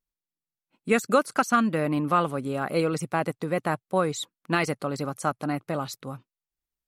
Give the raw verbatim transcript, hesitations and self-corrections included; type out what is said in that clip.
Jos Gotska Sandönin valvojia ei olisi päätetty vetää pois, naiset olisivat saattaneet pelastua.